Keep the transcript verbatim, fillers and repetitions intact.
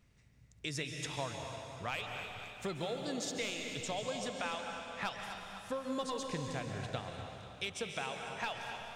is a target, right? For Golden State, it's always about health. For most contenders, Dom, it's about health.